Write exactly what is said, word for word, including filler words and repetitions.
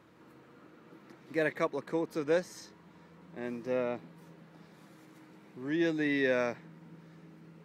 get a couple of coats of this and uh, really uh,